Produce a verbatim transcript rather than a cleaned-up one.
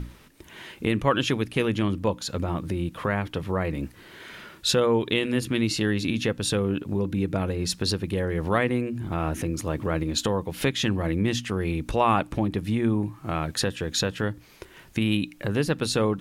in partnership with Kaylee Jones Books about the craft of writing. So in this miniseries, each episode will be about a specific area of writing, uh, things like writing historical fiction, writing mystery, plot, point of view, uh, et cetera, et cetera. The uh, this episode